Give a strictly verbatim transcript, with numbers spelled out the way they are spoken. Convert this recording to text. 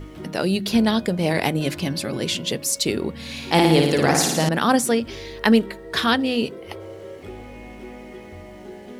Though you cannot compare any of Kim's relationships to any, any of the rest of them. And honestly, I mean, Kanye